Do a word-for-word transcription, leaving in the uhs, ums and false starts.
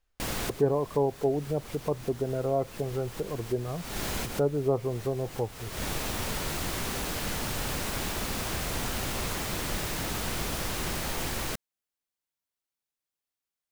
Dopiero około południa przypadł do generała książęcy Ordyna i wtedy zarządzono pochód.